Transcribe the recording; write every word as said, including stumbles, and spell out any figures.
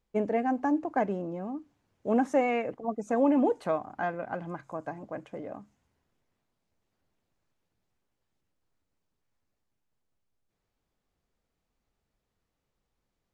entregan tanto cariño, uno se, como que se une mucho a, a las mascotas, encuentro yo.